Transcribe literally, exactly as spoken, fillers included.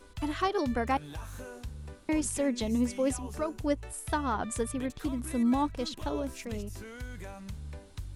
At Heidelberg, I met a surgeon whose voice broke with sobs as he repeated some mawkish poetry.